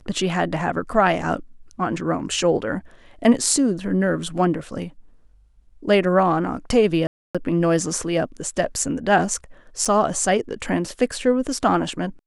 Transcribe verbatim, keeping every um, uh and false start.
that she had to have her cry out on Jerome's shoulder, and it soothed her nerves wonderfully. Later on, Octavia, slipping noiselessly up the steps in the dusk, saw a sight that transfixed her with astonishment